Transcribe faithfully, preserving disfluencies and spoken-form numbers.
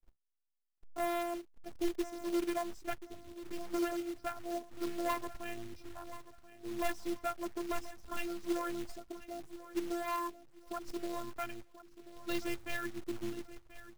Um, I think this is a little bit on the spectrum between the way you travel and the longer range. Unless you travel with the less times or any submarines or either flexible or running, laissez-faire, you can leave it there.